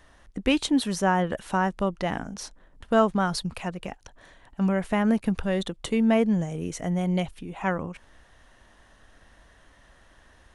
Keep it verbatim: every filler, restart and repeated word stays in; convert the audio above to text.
The Beechams resided at Five Bob Downs, twelve miles from Kattegat, and were a family composed of two maiden ladies and their nephew Harold.